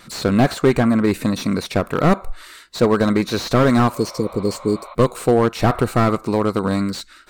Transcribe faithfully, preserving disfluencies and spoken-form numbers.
So next week I'm going to be finishing this chapter up. So we're going to be just starting off this chapter this week, Book four, Chapter five of The Lord of the Rings,